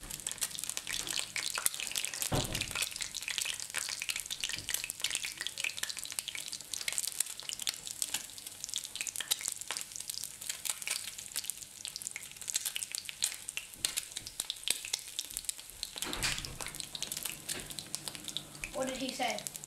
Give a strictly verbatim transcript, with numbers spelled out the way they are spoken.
What did he say?